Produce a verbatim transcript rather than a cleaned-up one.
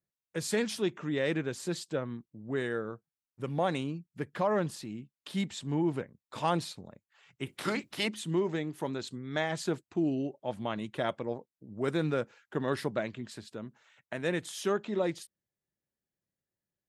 essentially created a system where the money, the currency, keeps moving constantly. It ke- keeps moving from this massive pool of money, capital, within the commercial banking system, and then it circulates